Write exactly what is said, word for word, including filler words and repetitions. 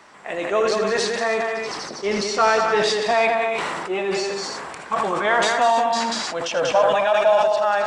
And it goes in this tank. Inside this tank is a couple of air stones, which are bubbling up all the time.